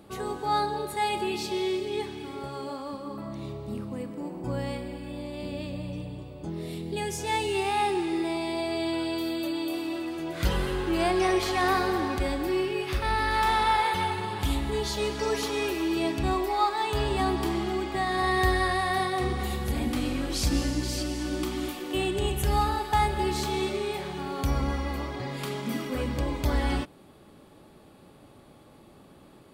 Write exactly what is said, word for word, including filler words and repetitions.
烛光在的时候，你会不会流下眼泪？月亮上的女孩，你是不是也和我一样孤单？在没有星星给你作伴的时候，你会不会